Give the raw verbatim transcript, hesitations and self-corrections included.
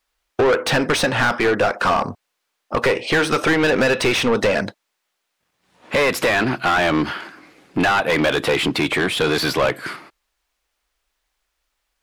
or at ten percent happier dot com. Okay, here's the three-minute meditation with Dan. Hey, it's Dan. I am not a meditation teacher, so this is like